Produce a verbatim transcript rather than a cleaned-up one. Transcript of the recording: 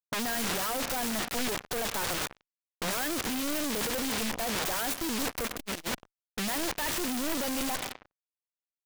ಹಣ ಯಾವ ಕಾರಣಕ್ಕೂ ಎತ್ಕೊಳಕ್ಕಾಗಲ್ಲ. ನಾನು ಪ್ರೀಮಿಯಂ ಡೆಲಿವರಿಗಿಂತ ಜಾಸ್ತಿ ದುಡ್ಡು ಕೊಡ್ತೀನಿ, ನನ್ನ ಖಾತೆಗೆ ನೀವು ಬಂದಿಲ್ಲ.